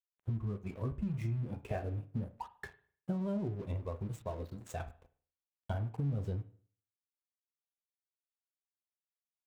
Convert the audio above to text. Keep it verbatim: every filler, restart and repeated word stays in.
member of the R P G Academy Network. Hello, and welcome to Swallows of the South. I'm Quinn Wilson.